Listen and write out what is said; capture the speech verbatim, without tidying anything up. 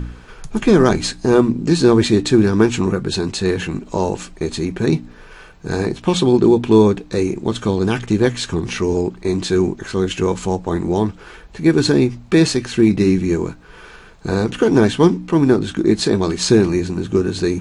Okay, right, um, this is obviously a two-dimensional representation of A T P. Uh, it's possible to upload a what's called an ActiveX control into AccelerStore four point one to give us a basic three D viewer. Uh, it's quite a nice one, probably not as good, it's, well, it certainly isn't as good as the